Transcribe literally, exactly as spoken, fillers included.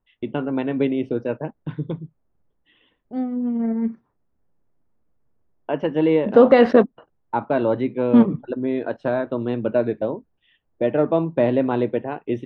इतना तो मैंने भी नहीं सोचा था। हम्म, अच्छा चलिए, तो अ, कैसे? आपका लॉजिक हम्म। मतलब में अच्छा है, तो मैं बता देता हूँ। पेट्रोल पंप पहले माले पे था, इस